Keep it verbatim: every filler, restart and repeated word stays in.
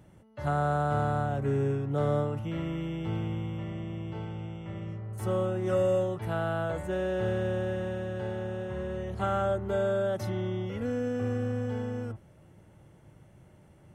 春の日そよ風放ちる